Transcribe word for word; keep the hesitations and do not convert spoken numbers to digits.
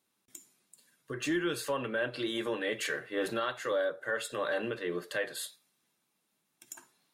But due to his fundamentally evil nature, he has natural personal enmity with Titus.